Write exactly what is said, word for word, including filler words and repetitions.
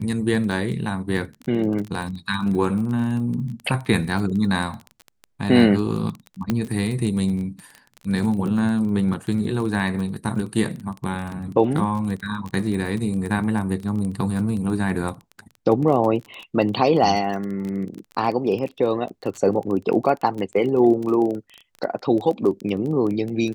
nhân viên đấy làm việc ừ. là người ta muốn phát triển theo hướng như nào, hay là ừ. cứ nói như thế. Thì mình nếu mà muốn là mình mà suy nghĩ lâu dài thì mình phải tạo điều kiện hoặc là Đúng. cho người ta một cái gì đấy thì người ta mới làm việc cho mình, cống hiến mình lâu dài được. Đúng rồi, mình thấy là ừm, ai cũng vậy hết trơn á. Thực sự một người chủ có tâm thì sẽ luôn luôn thu hút được những người nhân viên